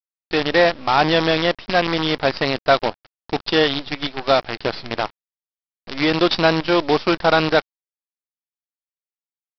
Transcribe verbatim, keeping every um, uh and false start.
된 이래 만여 명의 피난민이 발생했다고 국제이주기구가 밝혔습니다. 유엔도 지난주 모술 탈환